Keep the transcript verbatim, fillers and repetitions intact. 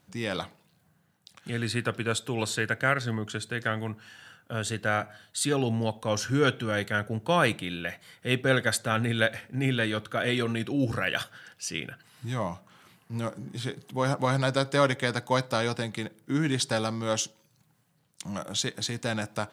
tiellä. Eli siitä pitäisi tulla siitä kärsimyksestä ikään kuin sitä sielunmuokkaushyötyä ikään kuin kaikille, ei pelkästään niille, niille jotka ei ole niitä uhreja siinä. Joo. No, voihan näitä teodikeita koittaa jotenkin yhdistellä myös siten, että